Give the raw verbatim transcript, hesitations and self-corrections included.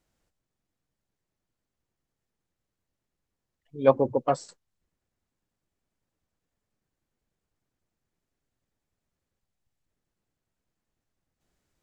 लोगों को पास।